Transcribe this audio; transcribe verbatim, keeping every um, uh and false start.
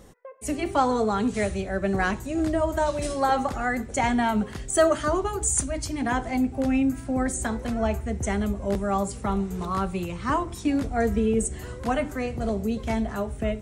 So if you follow along here at the Urban Rack, you know that we love our denim. So how about switching it up and going for something like the denim overalls from Mavi? How cute are these? What a great little weekend outfit.